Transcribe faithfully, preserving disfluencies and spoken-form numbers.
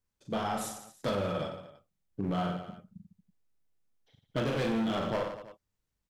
บาสเตอร์คุณบาสมันจะเป็นเอ่อพอ